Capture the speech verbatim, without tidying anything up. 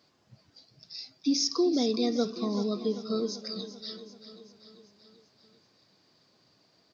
The school maintains a formal People's Club.